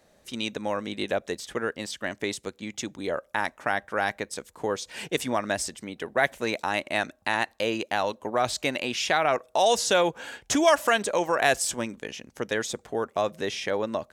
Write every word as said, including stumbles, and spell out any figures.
If you need the more immediate updates, Twitter, Instagram, Facebook, YouTube, we are at Cracked Racquets. Of course, if you want to message me directly, I am at A L Gruskin. A shout out also to our friends over at Swing Vision for their support of this show. And look,